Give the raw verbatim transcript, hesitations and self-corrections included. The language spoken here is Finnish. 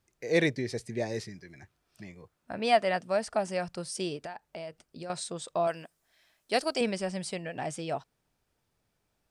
erityisesti vielä esiintyminen. Niin kuin. Mä mietin, että voisiko se johtua siitä, että jos sus on, jotkut ihmiset on esimerkiksi synnynnäisiä jo,